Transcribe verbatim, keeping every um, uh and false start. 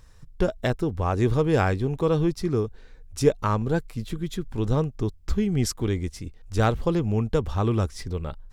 টা এত বাজেভাবে আয়োজন করা হয়েছিল যে আমরা কিছু কিছু প্রধান তথ্যই মিস করে গেছি, যার ফলে মনটা ভালো লাগছিল না।